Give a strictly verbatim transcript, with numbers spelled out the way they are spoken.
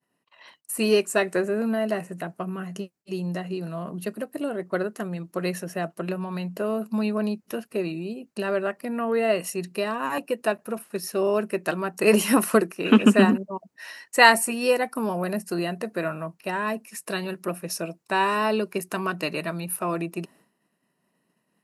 Sí, exacto, esa es una de las etapas más li- lindas y uno, yo creo que lo recuerdo también por eso, o sea, por los momentos muy bonitos que viví. La verdad que no voy a decir que, ay, qué tal profesor, qué tal materia, porque, o sea, no, o sea, sí era como buena estudiante, pero no que, ay, qué extraño el profesor tal o que esta materia era mi favorita.